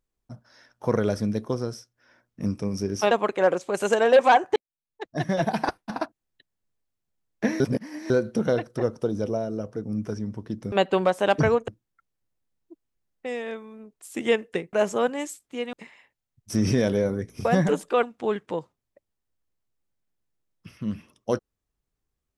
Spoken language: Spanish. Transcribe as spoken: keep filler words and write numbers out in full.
correlación de cosas. Entonces, Bueno, porque la respuesta es el elefante. toca, toca actualizar la, la pregunta así un poquito. Me tumbaste la pregunta. Em, siguiente. Razones tiene. Sí, sí, dale, dale. ¿Cuántos con pulpo?